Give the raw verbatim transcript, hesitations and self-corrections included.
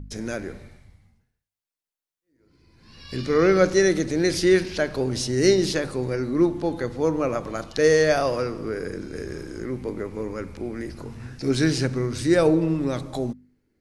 escenario. El problema tiene que tener cierta coincidencia con el grupo que forma la platea o el, el, el grupo que forma el público. Entonces se producía una